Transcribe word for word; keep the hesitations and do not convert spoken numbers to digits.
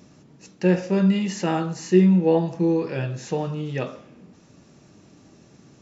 Stefanie Sun Sim Wong Hoo and Sonny Yap